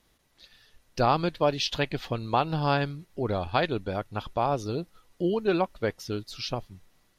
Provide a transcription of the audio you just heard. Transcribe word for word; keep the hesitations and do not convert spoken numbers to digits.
Damit war die Strecke von Mannheim oder Heidelberg nach Basel ohne Lokwechsel zu schaffen.